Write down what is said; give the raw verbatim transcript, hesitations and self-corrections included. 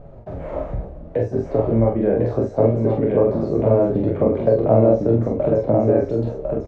Es ist doch immer wieder interessant, sich mit Leuten zu unterhalten, die komplett anders sind, als man selbst ist.